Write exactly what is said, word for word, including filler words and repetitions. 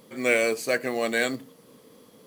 The second one in.